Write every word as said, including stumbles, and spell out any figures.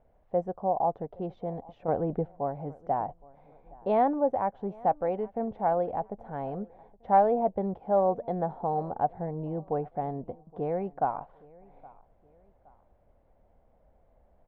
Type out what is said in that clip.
physical altercation shortly before his death. Anne was actually separated from Charlie at the time. Charlie had been killed in the home of her new boyfriend, Gary Goff.